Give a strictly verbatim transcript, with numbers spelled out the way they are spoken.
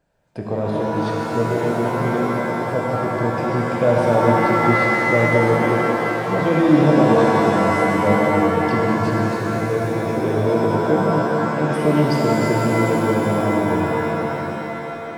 Dekorasyon için ufak tefek pratiklikler sağlayıp değişiklikler de olabilir. Az önce ilham almıştım aslında. iki bin için şöyle bakıyorum ama onu sorayım istedim.